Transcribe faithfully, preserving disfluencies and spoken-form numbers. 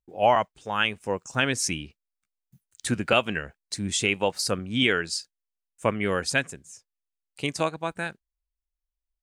are applying for clemency to the governor to shave off some years from your sentence. Can you talk about that?